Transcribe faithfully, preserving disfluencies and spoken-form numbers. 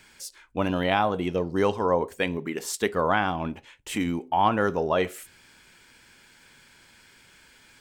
When in reality, the real heroic thing would be to stick around to honor the life